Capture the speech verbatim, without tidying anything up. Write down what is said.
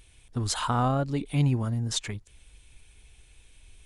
There was hardly anyone in the street.